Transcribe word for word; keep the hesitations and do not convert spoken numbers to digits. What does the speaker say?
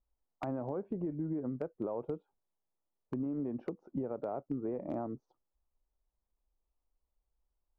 Eine häufige Lüge im Web lautet: Wir nehmen den Schutz Ihrer Daten sehr ernst.